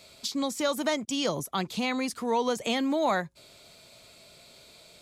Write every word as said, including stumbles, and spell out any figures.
National sales event deals on Camrys, Corollas, and more.